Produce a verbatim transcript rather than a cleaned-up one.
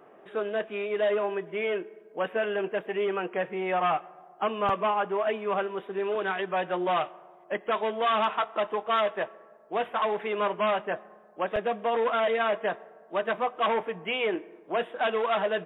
سنتي إلى يوم الدين وسلم تسليما كثيرا. أما بعد، أيها المسلمون عباد الله، اتقوا الله حق تقاته واسعوا في مرضاته وتدبروا آياته وتفقهوا في الدين واسألوا أهل الدين